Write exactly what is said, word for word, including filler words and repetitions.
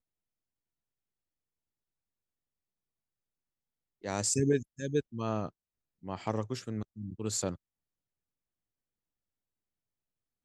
يعني ثابت ثابت، ما ما حركوش من مكانه طول السنة.